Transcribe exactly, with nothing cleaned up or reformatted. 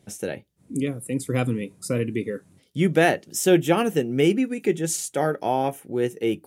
today. Yeah, thanks for having me. Excited to be here. You bet. So, Jonathan, maybe we could just start off with a